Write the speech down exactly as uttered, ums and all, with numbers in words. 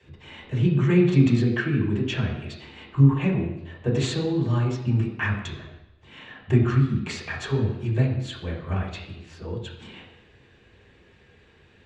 And he greatly disagreed with the Chinese, who held that the soul lies in the abdomen. The Greeks at all events were right, he thought.